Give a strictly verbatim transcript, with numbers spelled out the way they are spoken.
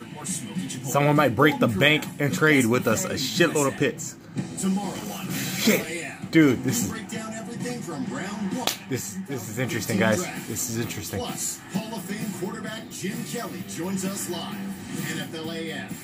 Someone might break the bank and trade with us a shitload of pits. Shit, dude, this is this this is interesting, guys. This is interesting. Plus, Hall of Fame quarterback Jim Kelly joins us live. N F L A M.